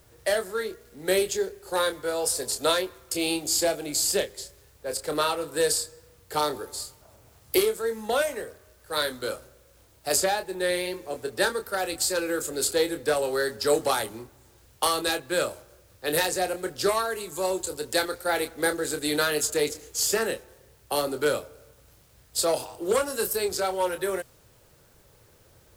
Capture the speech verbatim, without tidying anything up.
Every major crime bill since nineteen seventy-six that's come out of this Congress, every minor crime bill has had the name of the Democratic senator from the state of Delaware, Joe Biden, on that bill, and has had a majority votes of the Democratic members of the United States Senate on the bill. So one of the things I want to do,